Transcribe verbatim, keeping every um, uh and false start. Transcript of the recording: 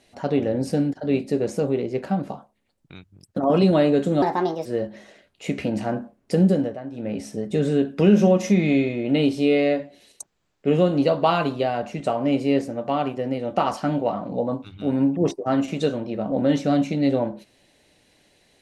他对人生、他对这个社会的一些看法。嗯，然后另外一个重要的方面就是去品尝真正的当地美食，就是不是说去那些，比如说你到巴黎呀、去找那些什么巴黎的那种大餐馆，我们我们不喜欢去这种地方，我们喜欢去那种